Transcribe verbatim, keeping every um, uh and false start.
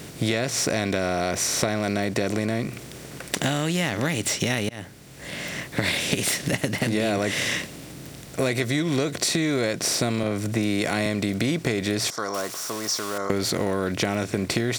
Yes, and uh, Silent Night, Deadly Night. Oh yeah, right. Yeah, yeah. Right. that, that yeah, like, like if you look too at some of the I M D B pages for like Felissa Rose or Jonathan Tier's